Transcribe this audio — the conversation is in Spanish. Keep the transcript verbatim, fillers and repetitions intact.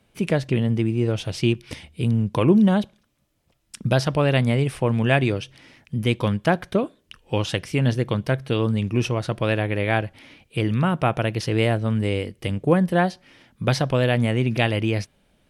que vienen divididos así en columnas. Vas a poder añadir formularios de contacto o secciones de contacto donde incluso vas a poder agregar el mapa para que se vea dónde te encuentras. Vas a poder añadir galerías